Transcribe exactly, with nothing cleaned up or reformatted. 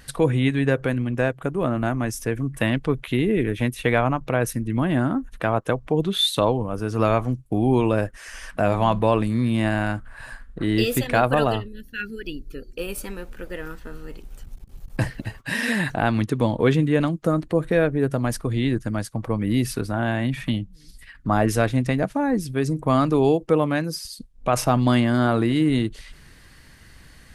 corrido e depende muito da época do ano, né? Mas teve um tempo que a gente chegava na praia assim de manhã, ficava até o pôr do sol. Às vezes eu levava um cooler, levava uma bolinha e Esse é meu ficava lá. programa favorito. Esse é meu programa favorito. Ah, muito bom. Hoje em dia não tanto porque a vida tá mais corrida, tem mais compromissos, né? Enfim. Mas a gente ainda faz, de vez em quando, ou pelo menos passar a manhã ali